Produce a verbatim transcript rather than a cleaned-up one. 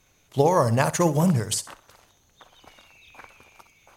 Flora are natural wonders.